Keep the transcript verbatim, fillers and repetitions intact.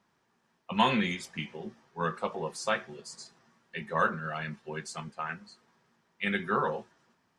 Among these people were a couple of cyclists, a gardener I employed sometimes, and a girl.